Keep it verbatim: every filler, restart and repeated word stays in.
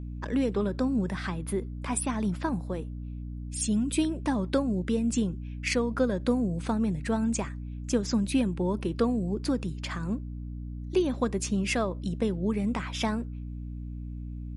掠夺了东吴的孩子，他下令放回，行军到东吴边境，收割了东吴方面的庄稼，就送绢帛给东吴做抵偿。猎获的禽兽已被吴人打伤，